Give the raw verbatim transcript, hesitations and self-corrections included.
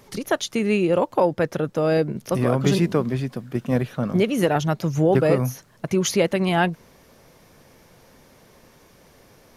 tridsaťštyri rokov, Petr, to je... To, jo, akože beží to, beží to pekne rýchle. No. Nevyzeráš na to vôbec. Ďakujem. A ty už si aj tak nejak